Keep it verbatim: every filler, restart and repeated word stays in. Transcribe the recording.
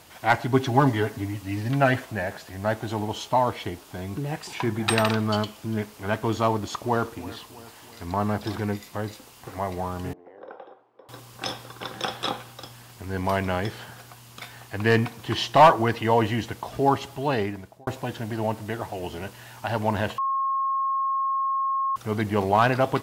After you put your worm gear, you need, you need a knife next. Your knife is a little star-shaped thing. Next. Should be down in the, in the, and that goes out with the square piece. And my knife is going to put my worm in. And then my knife. And then to start with, you always use the coarse blade, and the coarse blade's going to be the one with the bigger holes in it. I have one that has no big deal. Line it up with